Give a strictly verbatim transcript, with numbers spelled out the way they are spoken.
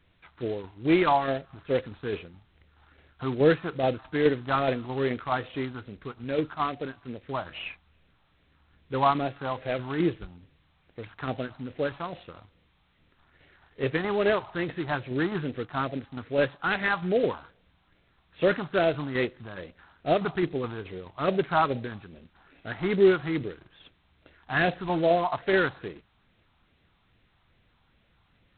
For we are the circumcision, who worship by the Spirit of God and glory in Christ Jesus and put no confidence in the flesh, though I myself have reason for confidence in the flesh also. If anyone else thinks he has reason for confidence in the flesh, I have more. Circumcised on the eighth day, of the people of Israel, of the tribe of Benjamin, a Hebrew of Hebrews, as to the law, a Pharisee,